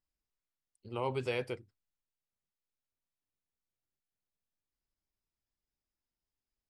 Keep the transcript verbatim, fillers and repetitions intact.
اللي هو بدايات ال...